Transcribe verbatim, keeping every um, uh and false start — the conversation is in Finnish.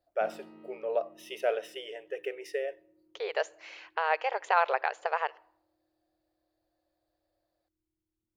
päässyt kunnolla sisälle siihen tekemiseen. Kiitos. Äh, kerroksä Arla kanssa vähän